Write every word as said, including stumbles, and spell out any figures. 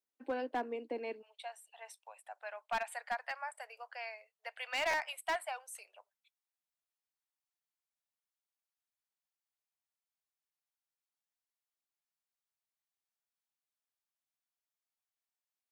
puede también tener muchas respuestas, pero para acercarte más te digo que de primera instancia es un síndrome.